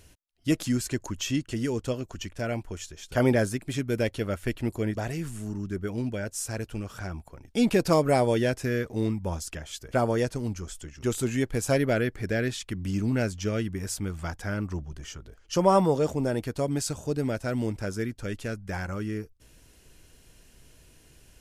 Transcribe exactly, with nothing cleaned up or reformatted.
یک کیوسک کوچیک که یه اتاق کوچیک‌تر هم پشتش داره. کمی نزدیک میشید به دکه و فکر میکنید برای ورود به اون باید سرتون رو خم کنید. این کتاب روایت اون بازگشته، روایت اون جستجو، جستجوی پسری برای پدرش که بیرون از جایی به اسم وطن ربوده شده. شما هم موقع خوندن کتاب مثل خود مطر منتظری تا یکی از درهای